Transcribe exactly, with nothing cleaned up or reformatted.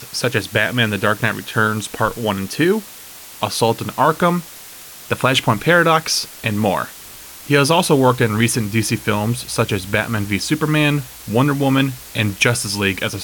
such as Batman The Dark Knight Returns Part one and two, Assault on Arkham, The Flashpoint Paradox, and more. He has also worked in recent D C films such as Batman v Superman, Wonder Woman, and Justice League as a